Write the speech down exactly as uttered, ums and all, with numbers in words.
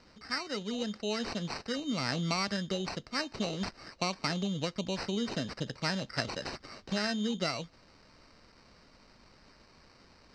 How to reinforce and streamline modern-day supply chains while finding workable solutions to the climate crisis. Here we go.